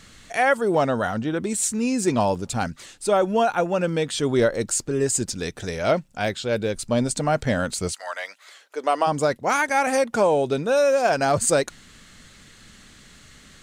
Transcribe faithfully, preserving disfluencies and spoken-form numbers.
everyone around you to be sneezing all the time. So I want I want to make sure we are explicitly clear. I actually had to explain this to my parents this morning because my mom's like, well, I got a head cold and da, da, da. And I was like,